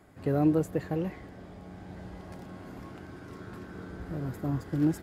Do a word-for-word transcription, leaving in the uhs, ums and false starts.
quedando este jale. Ahora estamos con esto.